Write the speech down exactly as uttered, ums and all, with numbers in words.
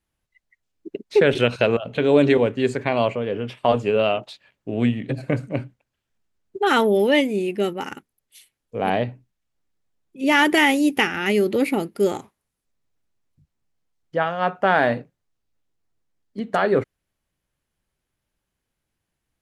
确实很冷。这个问题我第一次看到的时候也是超级的无语。那我问你一个吧，来，鸭蛋一打有多少个？鸭蛋一打有